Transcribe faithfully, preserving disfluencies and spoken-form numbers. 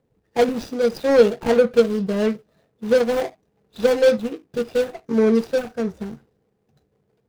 hallucinations et haloperidol. J'aurais jamais dû t'écrire mon histoire comme ça.